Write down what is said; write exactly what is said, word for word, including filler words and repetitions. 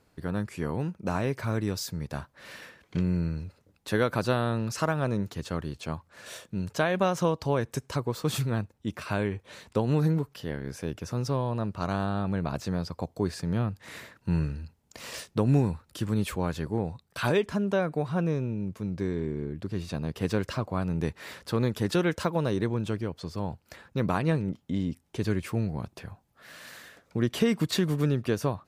발견한 귀여움, 나의 가을이었습니다. 음, 제가 가장 사랑하는 계절이죠. 음, 짧아서 더 애틋하고 소중한 이 가을 너무 행복해요. 요새 이렇게 선선한 바람을 맞으면서 걷고 있으면 음, 너무 기분이 좋아지고 가을 탄다고 하는 분들도 계시잖아요. 계절 타고 하는데 저는 계절을 타거나 이래본 적이 없어서 그냥 마냥 이 계절이 좋은 것 같아요. 우리 케이 구칠구구님께서